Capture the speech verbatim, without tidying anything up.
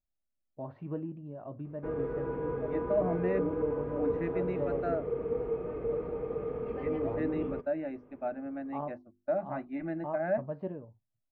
Possible ही नहीं है। अभी मैंने रिसेंटली ये मैंने तो हमें दो लोगों ने मुझे भी ऑफिस नहीं ज्वाइन पता। किया। ये हाँ मुझे नहीं बोलिए। पता या इसके बारे में मैं नहीं कह आप सकता। हाँ, आप ये मैंने आप कहा है। समझ रहे हो?